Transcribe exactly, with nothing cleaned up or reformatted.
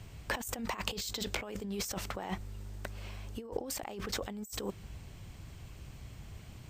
custom package to deploy the new software. You are also able to uninstall